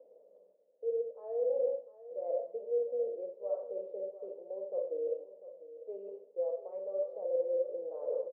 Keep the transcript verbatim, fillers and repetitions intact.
It is ironic that dignity is what patients seek most of the day, face their final challenges in life.